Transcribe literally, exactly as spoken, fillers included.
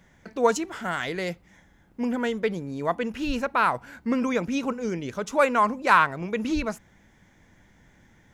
ตัวชิบหายเลยมึงทำไมมันเป็นอย่างนี้วะเป็นพี่ซะเปล่ามึงดูอย่างพี่คนอื่นดิเขาช่วยน้องทุกอย่างอ่ะมึงเป็นพี่มา